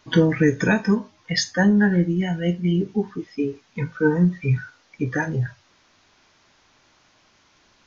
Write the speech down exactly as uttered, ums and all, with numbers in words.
Autorretrato está en Galleria degli Uffizi en Florencia, Italia.